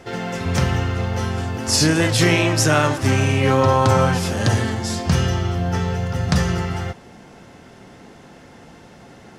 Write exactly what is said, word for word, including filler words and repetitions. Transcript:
to the dreams of the orphan.